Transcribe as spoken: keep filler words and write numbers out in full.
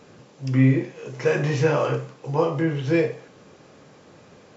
be twenty-seven. What people say?